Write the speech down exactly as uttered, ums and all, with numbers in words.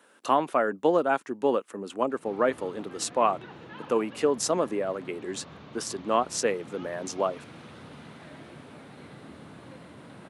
Tom fired bullet after bullet from his wonderful rifle into the spot, but though he killed some of the alligators, this did not save the man's life.